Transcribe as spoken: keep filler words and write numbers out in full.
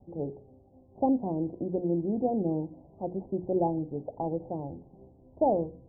Sometimes even when we don't know how to speak the languages ourselves. So,